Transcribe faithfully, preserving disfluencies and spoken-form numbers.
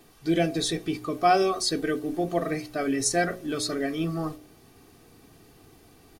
Durante su episcopado se preocupó por restablecer los organismos